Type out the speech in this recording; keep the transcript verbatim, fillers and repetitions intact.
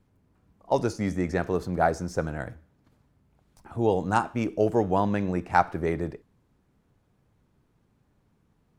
I'll just use the example of some guys in seminary who will not be overwhelmingly captivated